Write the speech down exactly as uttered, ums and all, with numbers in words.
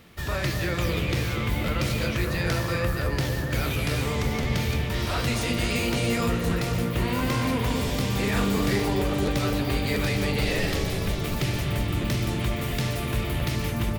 Пойдешь, расскажите об этом каждому. А ты сиди и не ерзай, янку и морзы, подмигивай мне.